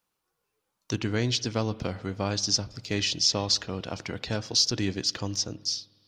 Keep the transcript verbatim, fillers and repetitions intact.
The deranged developer revised his application's source code after a careful study of its contents.